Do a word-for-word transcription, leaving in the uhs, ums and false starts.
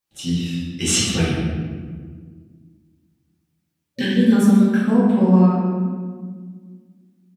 actifs et citoyens. De vivre dans un micro pour